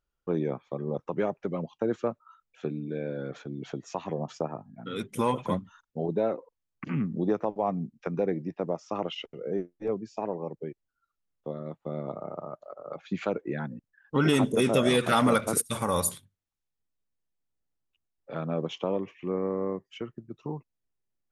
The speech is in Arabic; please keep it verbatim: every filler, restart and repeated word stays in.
فالطبيعة بتبقى مختلفة في ال- في ال- في الصحراء نفسها يعني. انت فاهم. اطلاقا. وده ودي طبعا تندرج، دي تبع الصحراء الشرقية ودي الصحراء الغربية. ف ف في فرق يعني. قول لي انت، وحتى ايه ف... طبيعة حتى عملك في فرق. الصحراء اصلا؟ انا بشتغل في في شركة بترول.